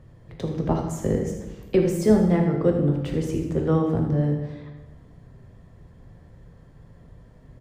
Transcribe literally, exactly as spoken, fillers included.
ticked all the boxes, it was still never good enough to receive the love and the